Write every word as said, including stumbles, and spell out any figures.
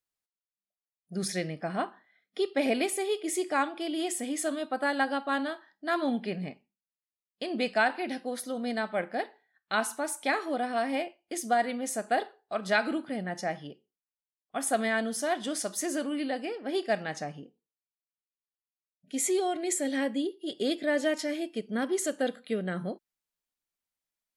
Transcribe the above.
दूसरे ने कहा कि पहले से ही किसी काम के लिए सही समय पता लगा पाना नामुमकिन है। इन बेकार के ढकोसलों में ना पड़कर आसपास क्या हो रहा है इस बारे में सतर्क और जागरूक रहना चाहिए और समयानुसार जो सबसे जरूरी लगे वही करना चाहिए। किसी और ने सलाह दी कि एक राजा चाहे कितना भी सतर्क क्यों ना हो,